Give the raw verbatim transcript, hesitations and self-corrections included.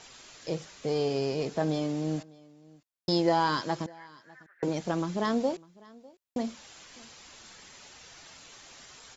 este, también la, la canción más grande.